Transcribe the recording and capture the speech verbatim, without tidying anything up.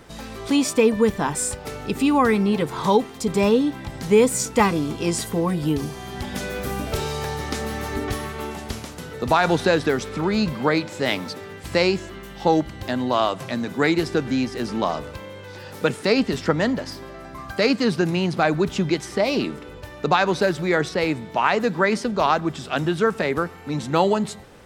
Please stay with us. If you are in need of hope today, this study is for you. The Bible says there's three great things: faith, hope, and love. And the greatest of these is love. But faith is tremendous. Faith is the means by which you get saved. The Bible says we are saved by the grace of God, which is undeserved favor, means no one's